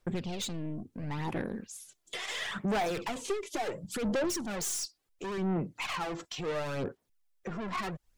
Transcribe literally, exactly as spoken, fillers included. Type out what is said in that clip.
reputation matters. Right. I think that for those of us in healthcare who have